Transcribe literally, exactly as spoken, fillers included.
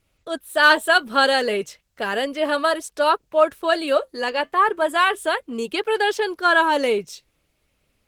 उत्साहसँ भरल अछि कारण जे हमर स्टॉक पोर्टफोलियो लगातार बाजारसँ नीके प्रदर्शन कऽ रहल अछि।